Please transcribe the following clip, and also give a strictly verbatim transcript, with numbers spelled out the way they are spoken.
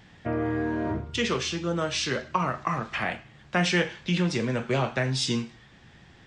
这首诗歌呢是二二拍，但是弟兄姐妹呢不要担心，